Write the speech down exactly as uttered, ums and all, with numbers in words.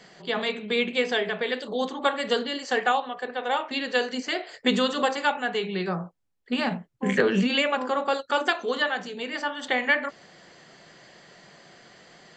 कि हमें एक बैठ के सल्टा पहले तो गो थ्रू करके जल्दी जल्दी सल्टाओ मक्खन का तरह, फिर जल्दी से फिर जो जो बचेगा अपना देख लेगा, ठीक है। डिले मत करो, कल कल तक हो जाना चाहिए मेरे हिसाब से स्टैंडर्ड